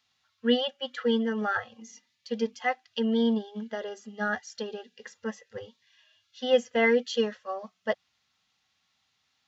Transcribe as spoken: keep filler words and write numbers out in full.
Read between the lines to detect a meaning that is not stated explicitly. He is very cheerful, but